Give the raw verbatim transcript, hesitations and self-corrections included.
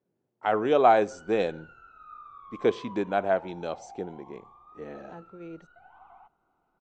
I realized then because she did not have enough skin in the game. Yeah. Agreed.